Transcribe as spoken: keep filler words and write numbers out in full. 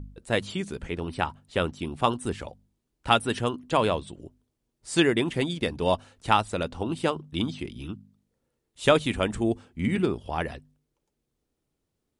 在妻子陪同下向警方自首。他自称赵耀祖，次日凌晨一点多掐死了同乡林雪莹。消息传出，舆论哗然。